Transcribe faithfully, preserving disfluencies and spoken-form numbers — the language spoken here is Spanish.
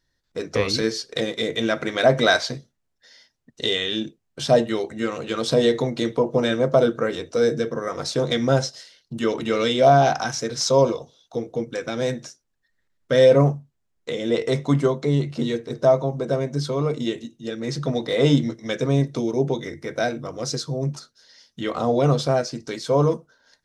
Ok. Entonces, eh, eh, en la primera clase, él, o sea, yo, yo, no- yo no sabía con quién ponerme para el proyecto de, de programación. Es más, yo, yo lo iba a hacer solo, con, completamente. Pero él escuchó que, que yo estaba completamente solo y, y él me dice como que, hey, méteme en tu grupo, ¿qué, qué tal? Vamos a hacer eso juntos. Y yo, ah, bueno, o sea, si estoy solo.